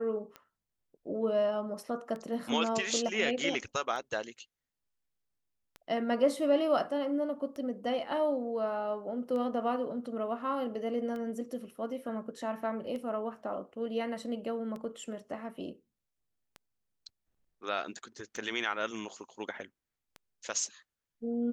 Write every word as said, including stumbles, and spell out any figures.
و- ومواصلات كانت ما رخمة قلتليش وكل ليه حاجة. اجيلك؟ طيب اعدي عليك. آه، ما جاش في بالي وقتها لان انا كنت متضايقة و- وقمت واخدة بعضي وقمت مروحة، بدل ان انا نزلت في الفاضي فما كنتش عارفة اعمل ايه، فروحت على طول يعني عشان الجو ما كنتش مرتاحة فيه. لا انت كنت تكلميني على الاقل نخرج خروجه حلوه، فسح.